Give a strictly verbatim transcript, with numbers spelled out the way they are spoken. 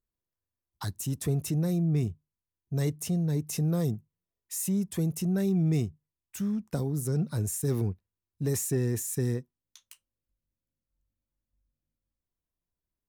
àti twenty-nine May nineteen ninety-nine sí twenty-nine May two thousand seven lẹ́sẹẹsẹ.